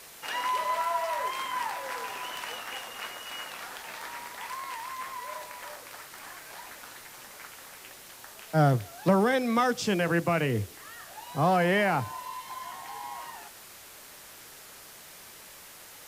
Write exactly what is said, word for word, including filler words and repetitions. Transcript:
Uh, Loren Marchand, everybody. Oh, yeah.